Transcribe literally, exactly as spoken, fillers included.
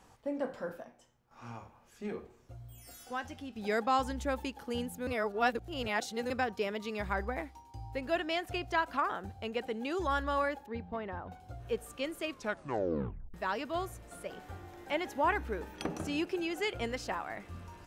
I think they're perfect. Oh, phew. Want to keep your balls and trophy clean, smooth, or what? Anything about damaging your hardware? Then go to manscaped dot com and get the new Lawnmower three point oh. It's skin-safe, techno, valuables safe, and it's waterproof, so you can use it in the shower.